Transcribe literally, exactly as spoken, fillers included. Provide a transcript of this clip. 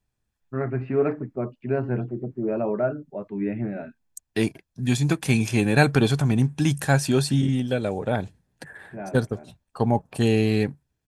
Reflexivo respecto a qué quieres hacer respecto a tu vida laboral o a tu vida en general. Eh, yo siento que en general, pero eso también implica sí o Sí, sí la laboral, claro, ¿cierto? claro. Como que